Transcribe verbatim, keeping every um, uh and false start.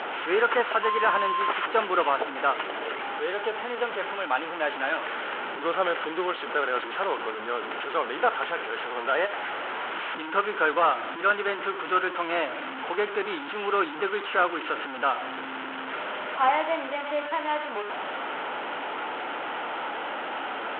왜 이렇게 사재기를 하는지 직접 물어봤습니다. 왜 이렇게 편의점 제품을 많이 구매하시나요? 이거 사면 돈도 벌 수 있다 그래가지고 사러 왔거든요. 죄송합니다. 이따 다시 할게요. 죄송합니다. 예? 인터뷰 결과 이런 이벤트 구조를 통해 고객들이 이중으로 이득을 취하고 있었습니다. 과열된 이벤트에 참여하지 못